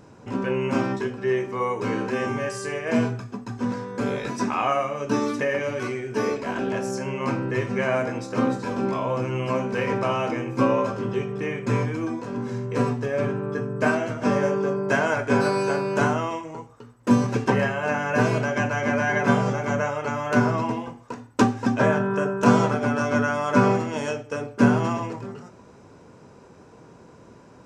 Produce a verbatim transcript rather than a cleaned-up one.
deep enough to dig, but will they miss it? It's hard to tell you they got less than what they've got in store, still more than what they bargained for. Do do do, yeah, da da da, yeah, da da da da, yeah, da da da da da da da da da da da da da.